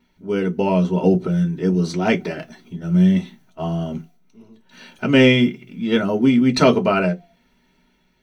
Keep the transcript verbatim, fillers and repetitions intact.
where the bars were open, it was like that. You know what I mean? Um, I mean, you know, we, we talk about it.